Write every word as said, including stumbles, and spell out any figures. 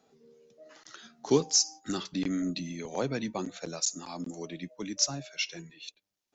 Kurz nachdem die Räuber die Bank verlassen haben, wurde die Polizei verständigt.